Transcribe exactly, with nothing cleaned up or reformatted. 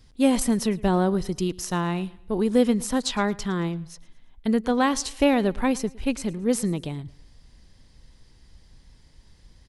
Yes, answered Bella with a deep sigh, but we live in such hard times, and at the last fair the price of pigs had risen again.